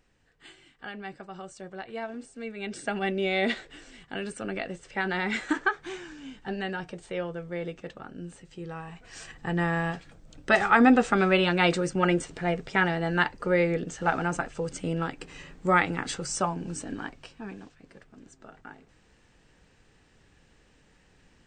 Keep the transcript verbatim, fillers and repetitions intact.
And I'd make up a whole story, be like, yeah, I'm just moving into somewhere new and I just want to get this piano. And then I could see all the really good ones, if you like. And uh, but I remember from a really young age always wanting to play the piano, and then that grew into, like, when I was like fourteen, like writing actual songs and, like, I mean, not very good ones, but I